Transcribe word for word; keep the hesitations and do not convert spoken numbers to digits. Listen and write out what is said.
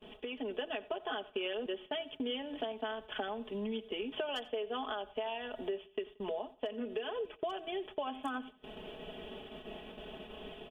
Ça nous donne un potentiel de cinq mille cinq cent trente nuitées sur la saison entière de six mois. Ça nous donne trois mille trois cents